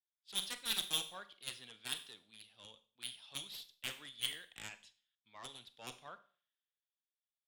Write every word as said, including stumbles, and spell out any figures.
So Tech Night at the Ballpark is an event that we ho- we host every year at Marlins Ballpark.